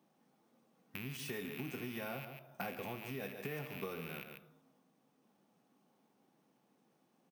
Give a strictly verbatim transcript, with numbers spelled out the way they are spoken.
Michel Boudria a grandi à Terrebonne.